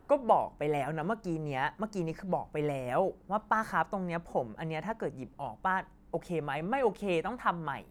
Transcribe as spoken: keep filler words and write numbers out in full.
ก็บอกไปแล้วนะเมื่อกี้เนี้ยเมื่อกี้นี้คือบอกไปแล้วว่าป้าครับตรงเนี้ยผมอันเนี้ยถ้าเกิดหยิบออกป้าโอเคไหมไม่โอเคต้องทำใหม่